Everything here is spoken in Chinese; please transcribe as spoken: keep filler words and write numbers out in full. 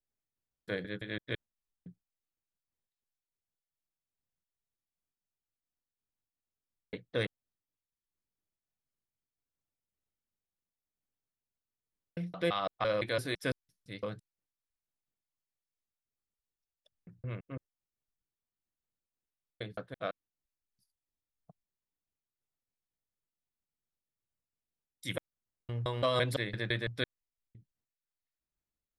对对对对对，对，对啊，呃，这个是这有嗯嗯，对啊对啊，几分钟，对对对对对对，